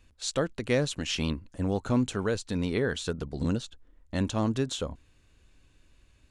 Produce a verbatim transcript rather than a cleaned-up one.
"Start the gas machine, and we'll come to rest in the air," said the balloonist, and Tom did so.